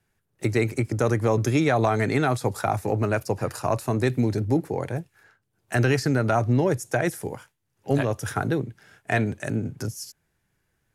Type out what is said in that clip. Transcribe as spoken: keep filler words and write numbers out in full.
Ik denk ik, dat ik wel drie jaar lang een inhoudsopgave op mijn laptop heb gehad van dit moet het boek worden. En er is inderdaad nooit tijd voor om nee. dat te gaan doen. En, en dat,